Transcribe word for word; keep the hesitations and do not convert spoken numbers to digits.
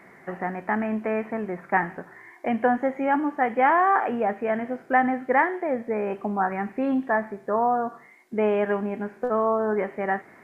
o sea, netamente es el descanso. Entonces íbamos allá y hacían esos planes grandes de como habían fincas y todo, de reunirnos todos, de hacer